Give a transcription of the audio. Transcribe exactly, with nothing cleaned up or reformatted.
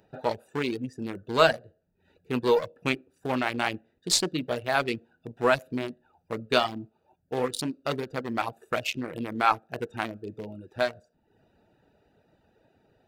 alcohol-free, at least in their blood, can blow a zero point four nine nine just simply by having a breath mint or gum or some other type of mouth freshener in their mouth at the time that they blow in the test.